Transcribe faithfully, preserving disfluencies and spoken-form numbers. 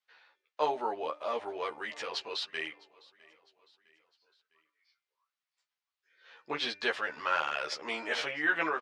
Over what? Over what retail's supposed to be. Which is different in my eyes. I mean, if you're going to